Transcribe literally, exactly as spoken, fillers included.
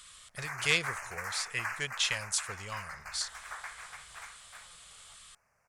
and it gave, of course, a good chance for the arms.